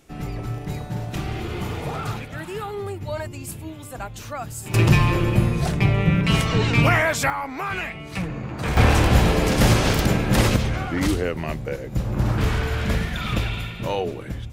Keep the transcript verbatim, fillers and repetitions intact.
You're the only one of these fools that I trust. Where's our money? Do you have my bag? Always.